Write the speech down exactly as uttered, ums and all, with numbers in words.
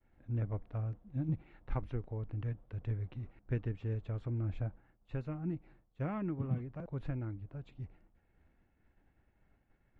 네밥다 아니 탑주고 근데 대대기 배대제 자som나샤 제가 아니 자누블라기다 고체난기다 지기